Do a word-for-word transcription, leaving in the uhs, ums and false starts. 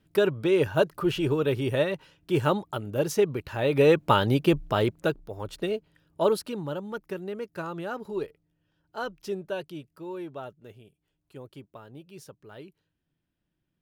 कर बेहद खुशी हो रही है कि हम अंदर से बिठाए गए पानी के पाइप तक पहुँचने और उसकी मरम्मत करने में कामयाब हुए। अब चिंता की कोई बात नहीं क्योंकि पानी की सप्लाई